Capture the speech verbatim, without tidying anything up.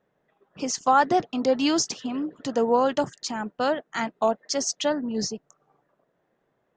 His father introduced him to the world of chamber and orchestral music.